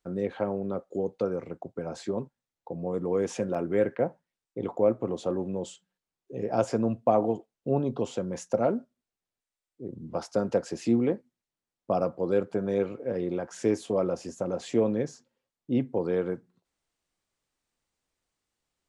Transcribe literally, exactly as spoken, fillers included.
maneja una cuota de recuperación, como lo es en la alberca, el cual pues los alumnos eh, hacen un pago único semestral, eh, bastante accesible, para poder tener eh, el acceso a las instalaciones y poder